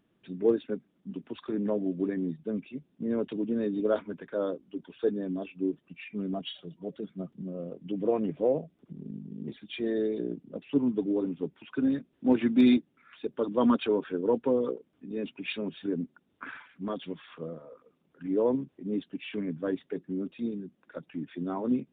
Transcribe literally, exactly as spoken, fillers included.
отбори сме допускали много големи издънки. Миналата година изиграхме така до последния матч, до включително и матч с Ботев на, на добро ниво. Мисля, че е абсурдно да говорим за отпускане. Може би все пак два мача в Европа, един изключително силен матч в Лион, едни изключителни двадесет и пет минути, както и финални.